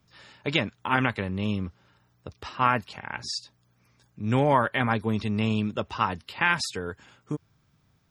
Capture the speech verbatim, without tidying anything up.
Again, I'm not going to name the podcast, nor am I going to name the podcaster who